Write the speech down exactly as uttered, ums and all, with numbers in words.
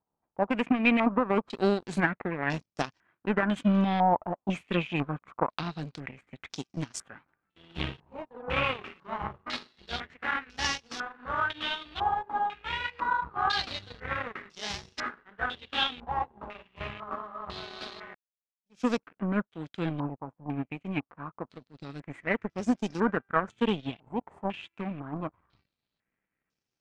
Tako da smo mi negde već u znaku leta i danas smo istraživačko-avanturistički nastrojeni. Još uvek ne putujemo, ali postavljamo pitanje kako proputovati svet, upoznati ljude, prostore, jezik, sa što manje